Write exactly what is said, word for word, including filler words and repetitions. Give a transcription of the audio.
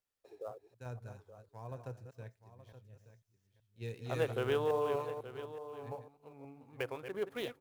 Da, da, hvala tati, co aktiviš. Je, je, a ne, to je bilo, mo, Metal je bio prije.